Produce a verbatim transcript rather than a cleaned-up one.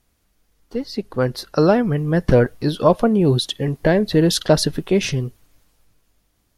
This sequence alignment method is often used in time series classification.